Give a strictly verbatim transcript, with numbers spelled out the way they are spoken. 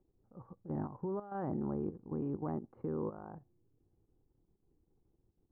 you know, hula, and we we went to uh,